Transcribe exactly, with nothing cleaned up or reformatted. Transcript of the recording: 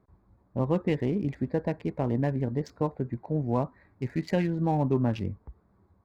Repéré, il fut attaqué par les navires d'escorte du convoi et fut sérieusement endommagé.